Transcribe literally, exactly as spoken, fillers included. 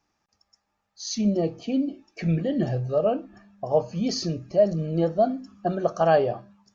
Sin akkin kemmlen heddren ɣef yisental-nniḍen am leqraya.